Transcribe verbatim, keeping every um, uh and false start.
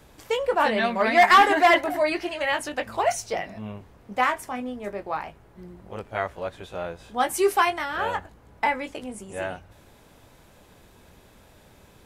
think about it no anymore. Brain. You're out of bed before you can even answer the question. Mm. That's finding your big why. Mm. What a powerful exercise. Once you find that, yeah. everything is easy. Yeah.